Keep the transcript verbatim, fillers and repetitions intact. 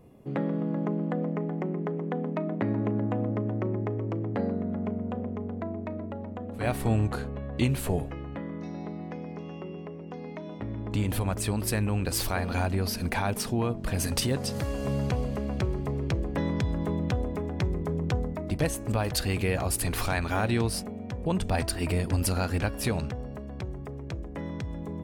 Querfunk Info. Die Informationssendung des Freien Radios in Karlsruhe präsentiert die besten Beiträge aus den freien Radios und Beiträge unserer Redaktion.